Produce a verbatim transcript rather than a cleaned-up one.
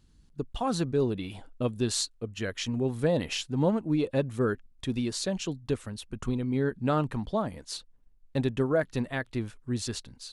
The plausibility of this objection will vanish the moment we advert to the essential difference between a mere non-compliance and a direct and active resistance.